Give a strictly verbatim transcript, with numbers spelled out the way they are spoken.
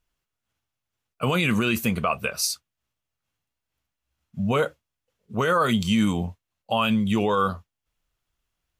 I want you to really think about this. Where, where are you on your